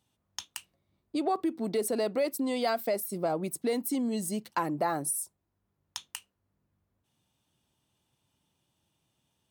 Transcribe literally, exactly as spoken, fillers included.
Igbo people dey celebrate New Yam Festival with plenty music and dance.